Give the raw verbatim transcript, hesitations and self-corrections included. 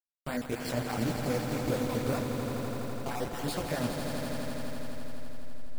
Ngoài việc sản phẩm về tiêu chuẩn kỹ thuật tại tỉnh Sóc Trăng,